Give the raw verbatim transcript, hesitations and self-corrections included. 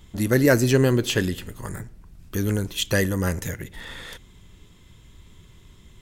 ولی از اینجا میان به شلیک میکنن بدون هیچ دلیل و منطقی.